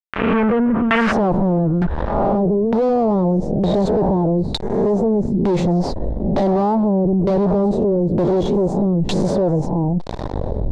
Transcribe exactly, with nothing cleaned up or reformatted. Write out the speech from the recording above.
And in himself, however, by the evil allowance of desperados, prison institutions, and raw-hide and bloody-bone stories with which he astonished the servants' hall.